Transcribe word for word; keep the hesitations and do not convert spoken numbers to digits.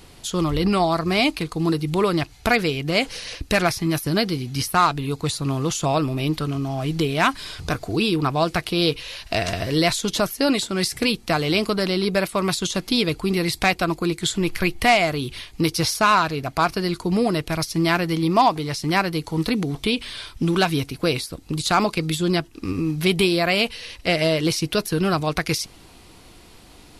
sono le norme che il Comune di Bologna prevede per l'assegnazione degli stabili. Io questo non lo so, al momento non ho idea, per cui una volta che eh, le associazioni sono iscritte all'elenco delle libere forme associative, quindi rispettano quelli che sono i criteri necessari da parte del Comune per assegnare degli immobili, assegnare dei contributi, nulla vieti questo. Diciamo che bisogna mh, vedere eh, le situazioni una volta che si